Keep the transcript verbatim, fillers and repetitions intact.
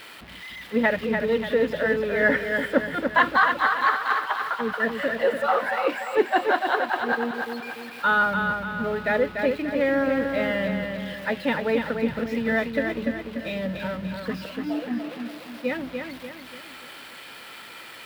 We had a few glitches earlier. It's all right. um, well, we got it taken care of, and I can't wait for people to see your activity. And um, yeah, yeah, yeah.